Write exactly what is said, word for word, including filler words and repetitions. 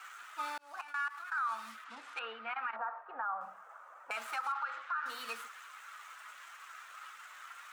Hum, o Renato não. Não sei, né? Mas acho que não. Deve ser alguma coisa de família.